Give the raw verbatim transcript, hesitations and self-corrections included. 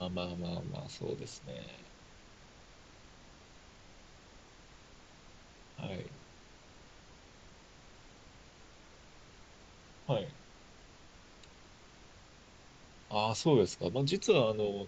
まあまあまあまあ、そうですね。はい。はい。ああ、そうですか。まあ、実は、あの、